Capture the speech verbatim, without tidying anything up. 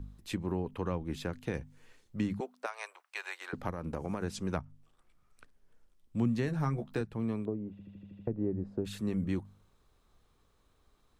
집으로 돌아오기 시작해 미국 땅에 눕게 되기를 바란다고 말했습니다. 문재인 한국 대통령도 패디 애리스 신임 미국